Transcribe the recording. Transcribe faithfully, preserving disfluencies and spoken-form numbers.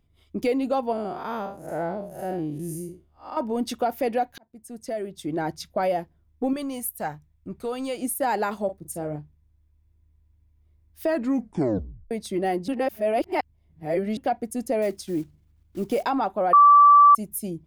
nke ndị gọvanọ ọ bụ nchịkwa Federal Capital Territory na-achịkwa ya bụ minista nke onye isi ala họpụtara. Federal Territory Nigeria Federal Capital Territory nke amakwara D C T